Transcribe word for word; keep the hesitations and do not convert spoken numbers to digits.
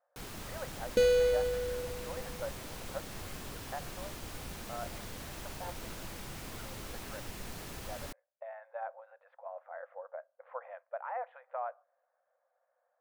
Really, I think they actually enjoyed it. I think the presentation was excellent. Uh, it's just the fact that he proved the trick together, and that was a disqualifier for, but, for him. But I actually thought